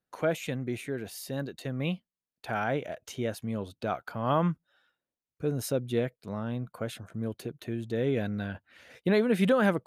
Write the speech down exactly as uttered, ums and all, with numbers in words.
question, be sure to send it to me, Ty at t s mules dot com. Put in the subject line, question for Mule Tip Tuesday. And, uh, you know, even if you don't have a